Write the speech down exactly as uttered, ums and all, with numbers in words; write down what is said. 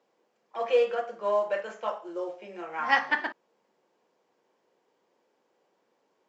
Okay, got to go. Better stop loafing around.